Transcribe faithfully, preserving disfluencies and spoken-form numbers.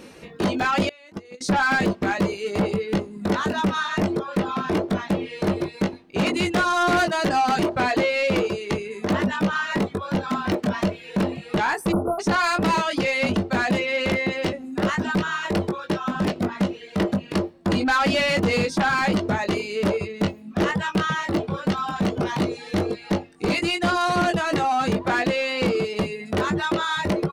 Il mariait déjà, il parlait. Il dit non, non, non, il parlait. Car si déjà marié, il parlait. Il mariait déjà, il parlait. Il dit non, non, non, il parlait.